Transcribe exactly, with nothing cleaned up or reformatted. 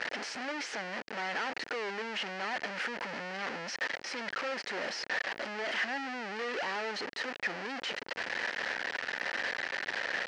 The snowy summit, by an optical illusion not infrequent in mountains, seemed close to us, and yet how many weary hours it took to reach it!